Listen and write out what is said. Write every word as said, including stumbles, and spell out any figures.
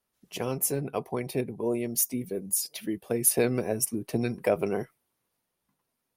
Johnson appointed William Stevens to replace him as lieutenant governor.